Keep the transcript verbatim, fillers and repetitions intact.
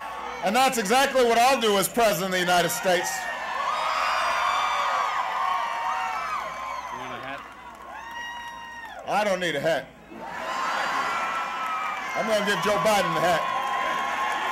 And that's exactly what I'll do as President of the United States. You want a hat? I don't need a hat. I'm going to give Joe Biden the hat.